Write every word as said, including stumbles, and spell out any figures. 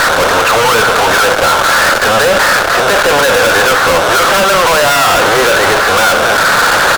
종로에서 보기로 했다. 근데 진짜 때문에 내가 늦었어. 이렇게 하는 거야 이해가 되겠지만